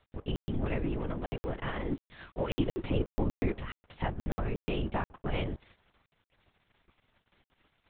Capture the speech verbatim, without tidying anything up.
or eighteen, whatever you want to label it as, or even people who perhaps have no D duct when